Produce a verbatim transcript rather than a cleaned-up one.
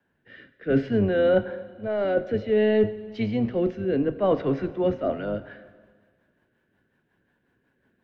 可是呢，那这些基金投资人的报酬是多少呢？